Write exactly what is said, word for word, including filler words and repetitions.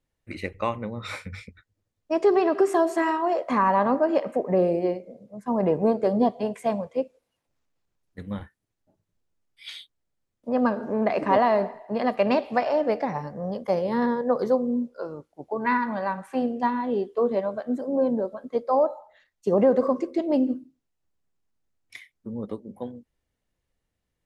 Bị trẻ con đúng không? Nghe thuyết minh nó cứ sao sao ấy, thà là nó có hiện phụ đề xong rồi để nguyên tiếng Nhật đi xem còn thích. Đúng rồi. Nhưng mà đại khái là nghĩa là cái nét vẽ với cả những cái à, nội dung ở của Conan mà làm phim ra thì tôi thấy nó vẫn giữ nguyên được, vẫn thấy tốt. Chỉ có điều tôi không thích thuyết minh thôi. Đúng rồi, tôi cũng không